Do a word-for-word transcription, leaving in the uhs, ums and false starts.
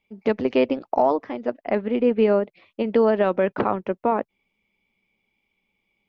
duplicating all kinds of everyday wear into a rubber counterpart.